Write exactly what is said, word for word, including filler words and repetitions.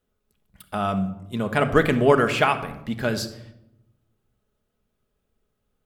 um, you know, kind of brick and mortar shopping, because